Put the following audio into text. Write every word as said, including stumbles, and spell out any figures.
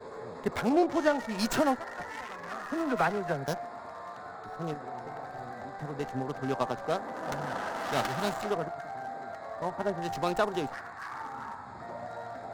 방문 포장지 이천 원 손님들 많이 오잖아요. 손님 밑으로 내 주먹으로 돌려가가지고 야, 너 화장실 찔러가지고 어 화장실에 주방이 짜부러져 있어.